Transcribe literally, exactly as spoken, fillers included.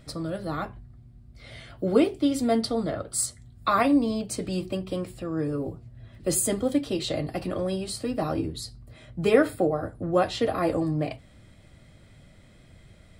mental note of that. With these mental notes, I need to be thinking through the simplification. I can only use three values. Therefore, what should I omit?